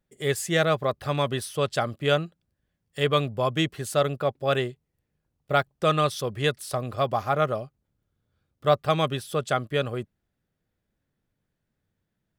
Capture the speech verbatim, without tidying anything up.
ଏସିଆର ପ୍ରଥମ ବିଶ୍ୱ ଚାମ୍ପିଅନ୍ ଏବଂ ବବି ଫିସର୍‌ଙ୍କ ପରେ ପ୍ରାକ୍ତନ ସୋଭିଏତ୍ ସଂଘ ବାହାରର ପ୍ରଥମ ବିଶ୍ୱ ଚାମ୍ପିଅନ୍ ହୋଇ